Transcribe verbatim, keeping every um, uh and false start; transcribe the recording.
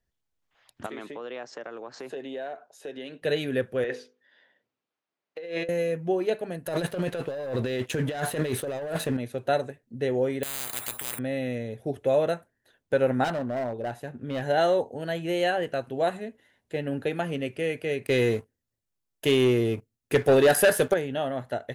Sí, También sí. podría ser algo así. Sería, sería increíble, pues. Eh, voy a comentarle esto a mi tatuador. De hecho, ya se me hizo la hora, se me hizo tarde. Debo ir a, a tatuarme justo ahora. Pero hermano, no, gracias. Me has dado una idea de tatuaje que nunca imaginé que, que, que, que, que podría hacerse, pues. Y no, no, está,